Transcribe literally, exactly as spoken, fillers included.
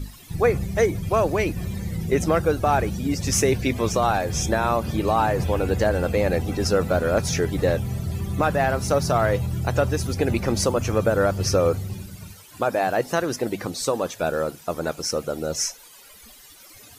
Wait, hey, whoa, wait. It's Marco's body. He used to save people's lives. Now he lies one of the dead and abandoned. He deserved better. That's true, he did. My bad, I'm so sorry. I thought this was going to become so much of a better episode. My bad, I thought it was going to become so much better of an episode than this.